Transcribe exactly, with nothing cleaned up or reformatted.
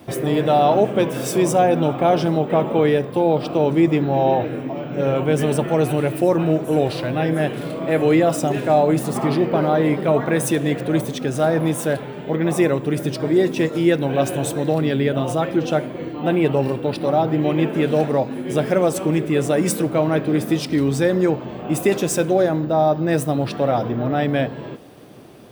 I da opet svi zajedno kažemo kako je to što vidimo vezano za poreznu reformu loše. Naime, evo ja sam kao istarski župan, a i kao predsjednik turističke zajednice organizirao turističko vijeće i jednoglasno smo donijeli jedan zaključak da nije dobro to što radimo, niti je dobro za Hrvatsku, niti je za Istru kao najturističkiju zemlju i stječe se dojam da ne znamo što radimo. Naime,